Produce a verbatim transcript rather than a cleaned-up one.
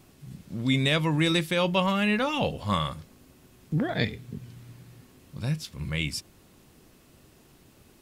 we never really fell behind at all, huh? Right. Well, that's amazing.